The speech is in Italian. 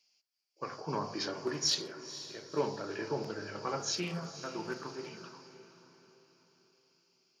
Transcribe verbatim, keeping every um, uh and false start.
Qualcuno avvisa la polizia, che è pronta per irrompere nella palazzina da dove provenivano.